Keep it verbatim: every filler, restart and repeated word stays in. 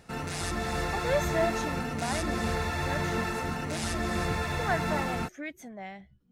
Although searching reminded me of directions, I couldn't find any fruits in there.